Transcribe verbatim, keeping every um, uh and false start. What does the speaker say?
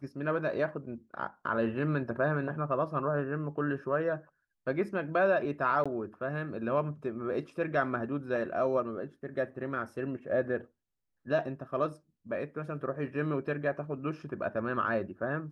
جسمنا بدأ ياخد ع- على الجيم، انت فاهم ان احنا خلاص هنروح الجيم كل شوية. فجسمك بدأ يتعود، فاهم اللي هو ما بت- ما بقتش ترجع مهدود زي الأول، ما بقتش ترجع ترمي على السرير مش قادر. لا انت خلاص بقيت مثلا تروح الجيم وترجع تاخد دش تبقى تمام عادي، فاهم.